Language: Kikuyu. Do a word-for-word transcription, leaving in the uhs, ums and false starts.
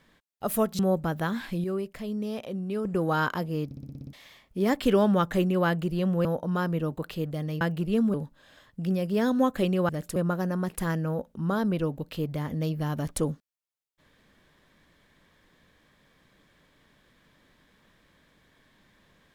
Fort Mombatha yũĩkaine nĩ ũndũ wa agendi. Yakirwo mwaka-inĩ wa ngiri ĩmwe ma mĩrongo kenda na ngiri ĩmwe nginyagia mwaka-inĩ wa magana matano ma mĩrongo kenda na ithathatũ.